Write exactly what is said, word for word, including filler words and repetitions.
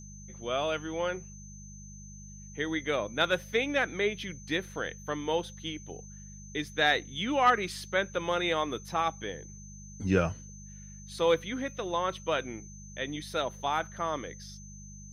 Well, everyone, here we go. Now, the thing that made you different from most people is that you already spent the money on the top end. Yeah. So if you hit the launch button and you sell five comics,